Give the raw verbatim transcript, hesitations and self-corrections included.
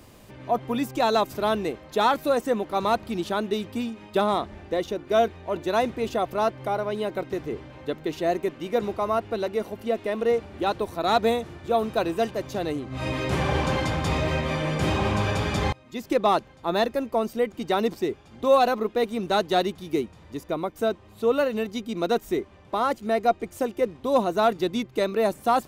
और पुलिस के आला अफसरान ने चार सौ ऐसे मुकामात की निशानदेही की जहां दहशतगर्द और जराइम पेशा अफराद कार्रवाइयां करते थे, जबकि शहर के दीगर मुकामात पर लगे खुफिया कैमरे या तो खराब हैं या उनका रिजल्ट अच्छा नहीं। जिसके बाद अमेरिकन कॉन्सुलेट की जानिब से दो अरब रुपए की इमदाद जारी की गई, जिसका मकसद सोलर एनर्जी की मदद से पाँच मेगापिक्सल के दो हजार जदीद कैमरे हसास